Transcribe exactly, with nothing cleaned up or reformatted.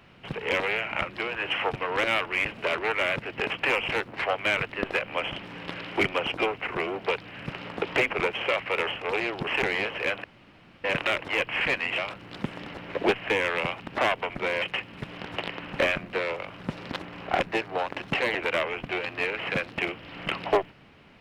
The area. I'm doing this for morale reasons. I realize that there's still certain formalities that must we must go through, but the people have suffered are so serious and they're not yet finished uh, with their uh, problem there. And uh, I did want to tell you that I was doing this and to hope